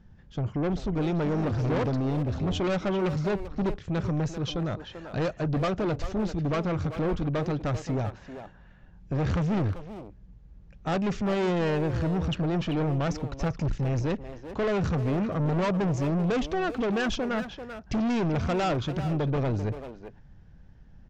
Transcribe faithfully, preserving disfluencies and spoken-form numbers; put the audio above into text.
שאנחנו לא מסוגלים היום לחזות, כמו שלא יכולנו לחזות בדיוק לפני חמש עשרה שנה. דיברת על הדפוס ודיברת על החקלאות ודיברת על תעשייה. רכבים. עד לפני רכבים חשמליים של אילון מאסק, או קצת לפני זה, כל הרכבים, המנוע בנזין, לא השתנה כבר מאה שנה. טילים לחלל, שתכף נדבר על זה.